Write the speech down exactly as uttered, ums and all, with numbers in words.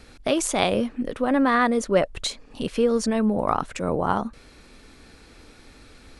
They say that when a man is whipped, he feels no more after a while.